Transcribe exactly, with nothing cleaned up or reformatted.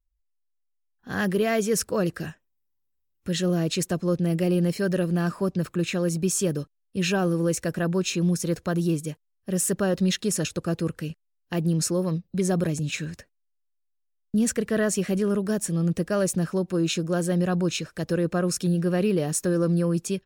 «А грязи сколько?» Пожилая чистоплотная Галина Фёдоровна охотно включалась в беседу и жаловалась, как рабочие мусорят в подъезде, рассыпают мешки со штукатуркой. Одним словом, безобразничают. Несколько раз я ходила ругаться, но натыкалась на хлопающих глазами рабочих, которые по-русски не говорили, а стоило мне уйти,